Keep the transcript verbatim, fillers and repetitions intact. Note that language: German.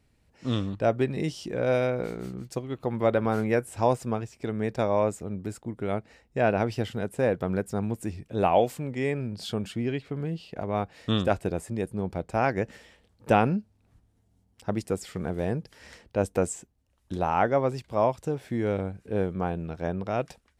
Mhm. Da bin ich äh, zurückgekommen, war der Meinung, jetzt haust du mal richtig Kilometer raus und bist gut gelaunt. Ja, da habe ich ja schon erzählt. Beim letzten Mal musste ich laufen gehen. Das ist schon schwierig für mich, aber mhm. ich dachte, das sind jetzt nur ein paar Tage. Dann habe ich das schon erwähnt, dass das Lager, was ich brauchte für äh, mein Rennrad,